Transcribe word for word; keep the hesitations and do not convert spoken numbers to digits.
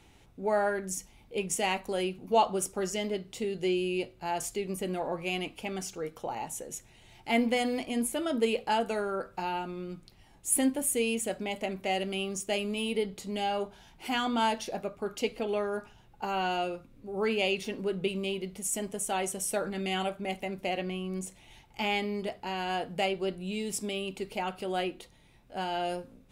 words exactly what was presented to the uh, students in their organic chemistry classes. And then in some of the other um, syntheses of methamphetamines, they needed to know how much of a particular uh, reagent would be needed to synthesize a certain amount of methamphetamines, and uh, they would use me to calculate uh,